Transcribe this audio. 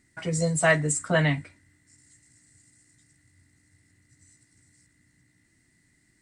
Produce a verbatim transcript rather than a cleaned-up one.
doctors inside this clinic.